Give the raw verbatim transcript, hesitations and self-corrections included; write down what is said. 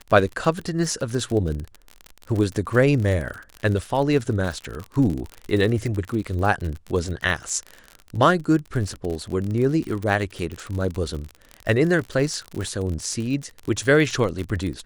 by the covetousness of this woman, who was the grey mare, and the folly of the master, who, in anything but Greek and Latin, was an ass, my good principles were nearly eradicated from my bosom, and in their place were sown seeds which very shortly produced